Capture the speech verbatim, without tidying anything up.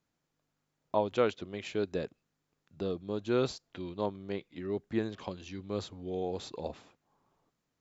our job is to make sure that the mergers do not make European consumers worse off